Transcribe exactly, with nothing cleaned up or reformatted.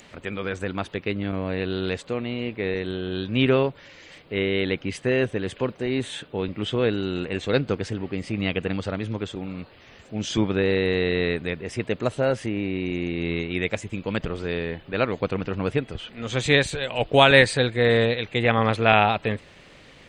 partiendo desde el más pequeño, el Stonic, el Niro, el X T, el Sportage o incluso el, el Sorento, que es el buque insignia que tenemos ahora mismo, que es un, un sub de, de, de siete plazas y, y de casi cinco metros de, de largo, cuatro metros novecientos. No sé si es o cuál es el que, el que llama más la atención.